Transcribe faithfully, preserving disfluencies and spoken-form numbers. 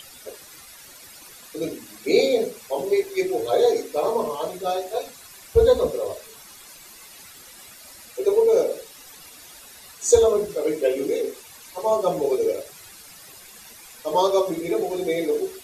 මේ මම මේ කියපු හය ඉතාම හානිදායකයි ප්‍රජාතන්ත්‍රවාදය. එතකොට ඉස්සෙල්ලාම අපි බැලුවේ සමාගම් මොකද කරන්නේ? සමාගම් විදිහට මොකද මේ ලොකු